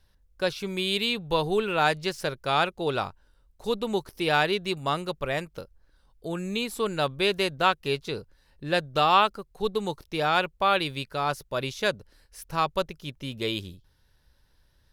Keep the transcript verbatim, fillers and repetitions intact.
कश्मीरी-बहुल राज्य सरकार कोला खुदमुखत्यारी दी मंग परैंत्त, उन्नी सौ नब्बै दे द्हाके च लद्दाख खुदमुखत्यार प्हाड़ी विकास परिशद् स्थापत कीती गेई ही।